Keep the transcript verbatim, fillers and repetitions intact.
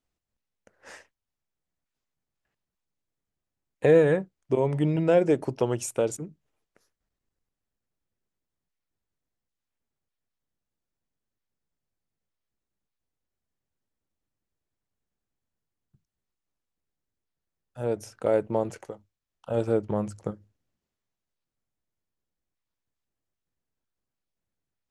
E doğum gününü nerede kutlamak istersin? Evet, gayet mantıklı. Evet, evet, mantıklı.